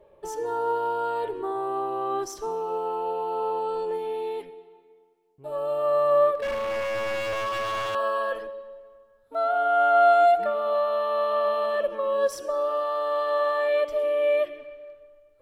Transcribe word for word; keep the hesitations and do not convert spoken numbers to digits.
Lord most holy, O God, O God most mighty.